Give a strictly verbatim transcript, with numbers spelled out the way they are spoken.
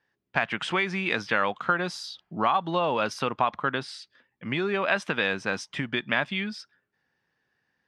Patrick Swayze as Daryl Curtis, Rob Lowe as Soda Pop Curtis, Emilio Estevez as two-Bit Matthews,